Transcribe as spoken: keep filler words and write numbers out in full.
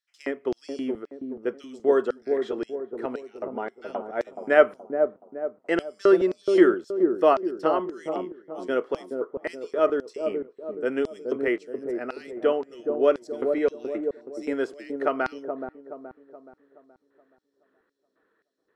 can't believe that those words are actually coming out of my mouth. I never, never, never in a million years thought that Tom Brady was going to play for any other team than New England Patriots, and I don't know what it's going to feel like seeing this man come out.